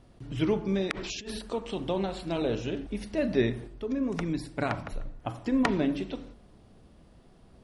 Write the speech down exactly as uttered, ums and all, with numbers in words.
Zróbmy wszystko, co do nas należy i wtedy to my mówimy sprawca. A w tym momencie to